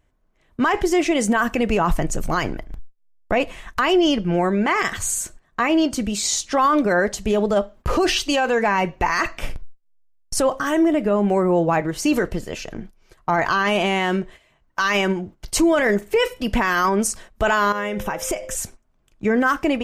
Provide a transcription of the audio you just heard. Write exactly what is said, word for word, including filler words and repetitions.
My position is not going to be offensive lineman, right? I need more mass. I need to be stronger to be able to push the other guy back. So I'm going to go more to a wide receiver position. All right, I am I am two hundred fifty pounds, but I'm five six. You're not going to